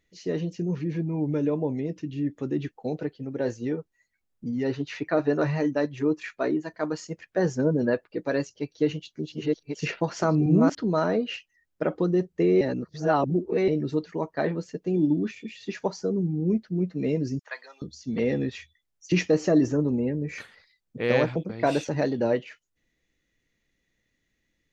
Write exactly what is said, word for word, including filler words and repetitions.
se a gente não vive no melhor momento de poder de compra aqui no Brasil e a gente fica vendo a realidade de outros países acaba sempre pesando, né? Porque parece que aqui a gente tem que se esforçar muito mais para poder ter, não precisa, nos outros locais você tem luxos se esforçando muito, muito menos, entregando-se menos, se especializando menos. Então é, é complicado mas... essa realidade.